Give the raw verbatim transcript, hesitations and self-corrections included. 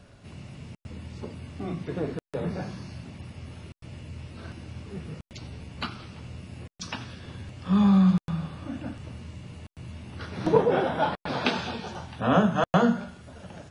嗯，对对对。啊啊啊！